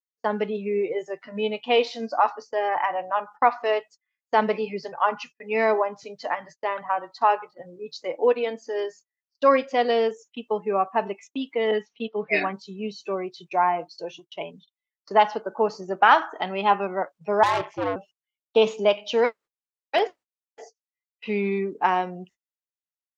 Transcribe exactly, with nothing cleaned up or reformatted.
somebody who is a communications officer at a nonprofit, somebody who's an entrepreneur wanting to understand how to target and reach their audiences, storytellers, people who are public speakers, people who yeah. want to use story to drive social change. So that's what the course is about. And we have a variety of guest lecturers who um,